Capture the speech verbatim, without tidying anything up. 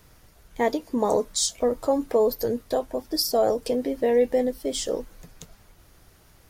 Adding mulch or compost on top of the soil can be very beneficial.